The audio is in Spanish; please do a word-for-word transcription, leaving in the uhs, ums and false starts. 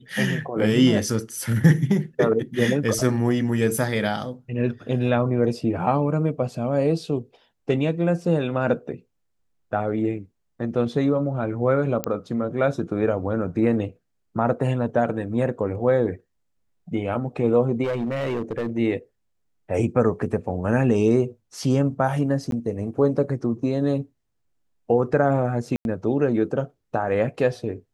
En el colegio Ey, me eso, abre- y en el, eso es muy, muy exagerado. En el- en la universidad ahora me pasaba eso. Tenía clases el martes, está bien. Entonces íbamos al jueves, la próxima clase. Tú dirás, bueno, tiene martes en la tarde, miércoles, jueves. Digamos que dos días y medio, tres días. Ey, pero que te pongan a leer cien páginas sin tener en cuenta que tú tienes otras asignaturas y otras tareas que hacer.